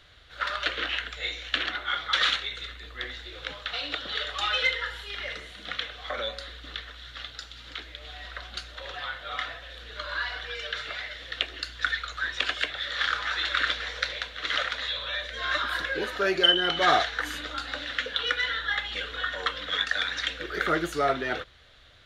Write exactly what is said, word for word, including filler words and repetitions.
Hey, I, I, I invented the greatest thing of all time. Angel, you did not see this. Hold on. Oh my God. I did. Go crazy. What's they got in that box? It's like it's a lot of damn.